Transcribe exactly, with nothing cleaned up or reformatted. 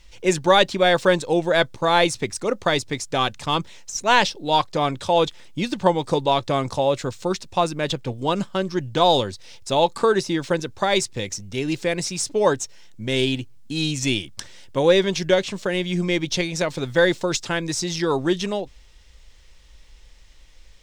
is brought to you by our friends over at PrizePicks. Go to prizepicks.com slash LockedOnCollege. Use the promo code LockedOnCollege for a first deposit match up to one hundred dollars. It's all courtesy of your friends at PrizePicks, daily fantasy sports made easy. By way of introduction, for any of you who may be checking us out for the very first time, this is your original